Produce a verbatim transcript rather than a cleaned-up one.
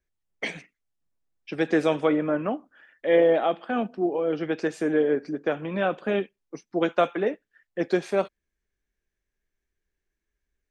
Je vais te les envoyer maintenant. Et après, on pour, euh, je vais te laisser les, te les terminer. Après, je pourrais t'appeler et te faire